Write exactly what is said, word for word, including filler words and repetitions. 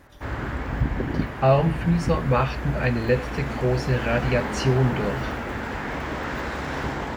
Die Armfüßer machten eine letzte große Radiation durch.